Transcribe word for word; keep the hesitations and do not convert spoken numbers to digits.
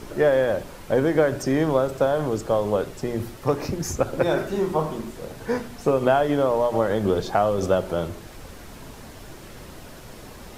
Yeah, yeah. I think our team last time was called what? Team fucking suck. Yeah, team fucking suck. So now you know a lot more English. How has that been?